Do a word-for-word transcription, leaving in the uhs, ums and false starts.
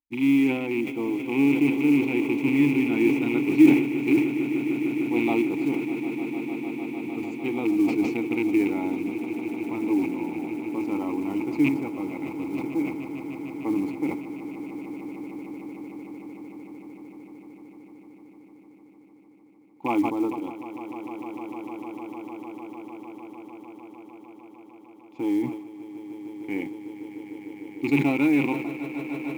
Y ahí todo, todo siempre los ahí consumiendo y nadie está en la cocina, ¿sí? O en la habitación. Entonces que las luces se prendieran cuando uno pasará a una habitación y se apagarán cuando se fuera, cuando no se fuera. ¿Cuál? ¿Cuál otra? Sí. ¿Qué? ¿Tu secadora de ropa?